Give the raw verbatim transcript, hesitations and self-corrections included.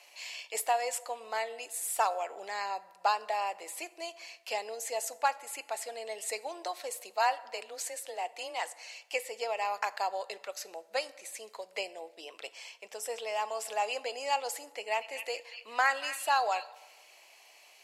Esta vez con Manly Sour, una banda de Sydney que anuncia su participación en el segundo Festival de Luces Latinas que se llevará a cabo el próximo veinticinco de noviembre. Entonces le damos la bienvenida a los integrantes de Manly Sour.